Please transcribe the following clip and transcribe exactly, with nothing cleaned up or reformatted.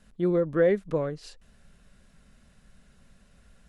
You were brave boys.